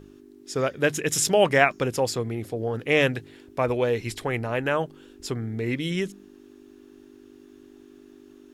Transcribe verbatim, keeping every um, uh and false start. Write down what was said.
So that, that's it's a small gap, but it's also a meaningful one. And, by the way, he's twenty-nine now, so maybe he's